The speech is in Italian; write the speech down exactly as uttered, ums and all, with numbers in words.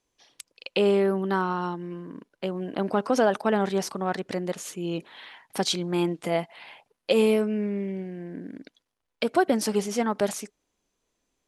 È una, mhmm, è un è un qualcosa dal quale non riescono a riprendersi facilmente. Ehm, e poi penso che si siano persi